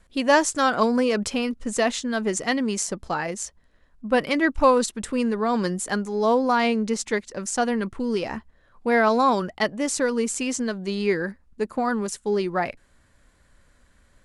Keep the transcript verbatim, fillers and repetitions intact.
He thus not only obtained possession of his enemies' supplies, but interposed between the Romans and the low-lying district of southern Apulia, where alone, at this early season of the year, the corn was fully ripe.